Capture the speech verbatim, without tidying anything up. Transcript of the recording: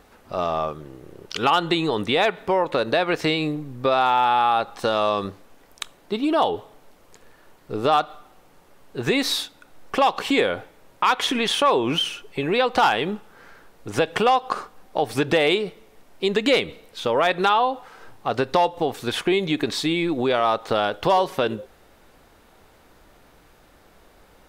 um, landing on the airport and everything, but um, did you know that this clock here actually shows in real time the clock of the day in the game? So right now at the top of the screen you can see we are at uh, twelve and